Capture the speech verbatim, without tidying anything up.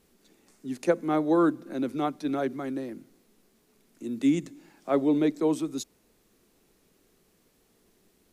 You've kept my word and have not denied my name. Indeed, I will make those of the